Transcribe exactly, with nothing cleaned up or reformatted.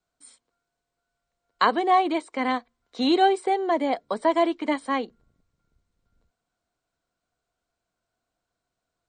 危ないですから黄色い線までお下がりください。